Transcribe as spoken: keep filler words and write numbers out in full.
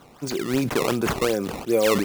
We need to understand the audience.